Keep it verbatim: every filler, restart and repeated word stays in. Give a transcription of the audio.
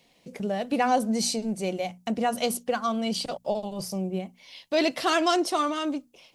biraz düşünceli, biraz espri anlayışı olsun diye. Böyle karman çorman bir